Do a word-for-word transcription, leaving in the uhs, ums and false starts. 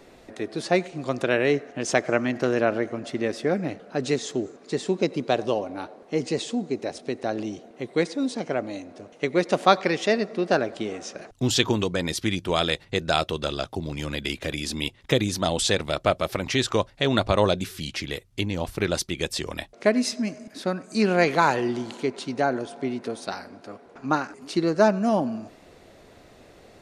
Tu sai che incontrerei nel sacramento della riconciliazione a Gesù, Gesù che ti perdona, è Gesù che ti aspetta lì e questo è un sacramento e questo fa crescere tutta la Chiesa. Un secondo bene spirituale è dato dalla comunione dei carismi. Carisma, osserva Papa Francesco, è una parola difficile e ne offre la spiegazione. Carismi sono i regali che ci dà lo Spirito Santo, ma ci lo dà non